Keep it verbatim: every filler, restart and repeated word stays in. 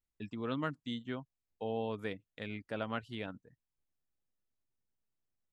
¿El tiburón martillo o D, el calamar gigante?